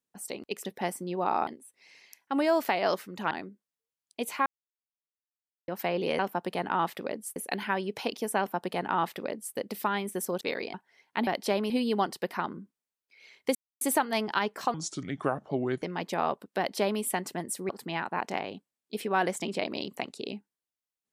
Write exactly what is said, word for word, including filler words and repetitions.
It's the person you are. And we all fail from time. It's how your failure yourself up again afterwards and how you pick yourself up again afterwards that defines the sort of area and about Jamie, who you want to become. This is something I constantly grapple with in my job, but Jamie's sentiments reeled me out that day. If you are listening, Jamie, thank you.